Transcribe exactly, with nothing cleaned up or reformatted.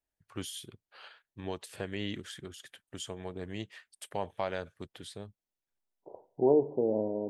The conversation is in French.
plus mode famille ou est-ce est-ce que tu es plus en mode ami? Tu pourras me parler un peu de tout ça? Oui,